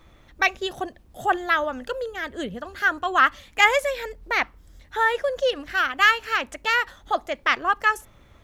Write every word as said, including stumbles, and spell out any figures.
บางทีคนคนเราอ่ะมันก็มีงานอื่นที่ต้องทำปะวะแกให้ฉันแบบเฮ้ยคุณขิมค่ะได้ค่ะจะแก้หกเจ็ดแปดรอบเก้า